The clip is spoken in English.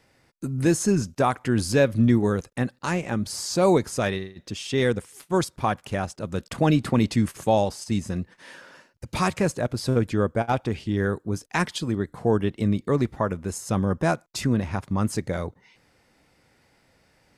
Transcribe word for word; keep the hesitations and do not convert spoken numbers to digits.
This is Doctor Zev Neuwirth, and I am so excited to share the first podcast of the twenty twenty-two fall season. The podcast episode you're about to hear was actually recorded in the early part of this summer, about two and a half months ago.